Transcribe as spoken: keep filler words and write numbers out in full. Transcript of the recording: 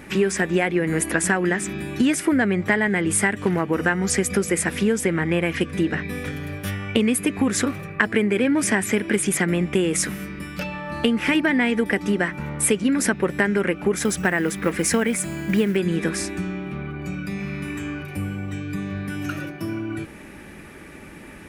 a diario en nuestras aulas, y es fundamental analizar cómo abordamos estos desafíos de manera efectiva. En este curso, aprenderemos a hacer precisamente eso. En Jaivana Educativa, seguimos aportando recursos para los profesores. Bienvenidos.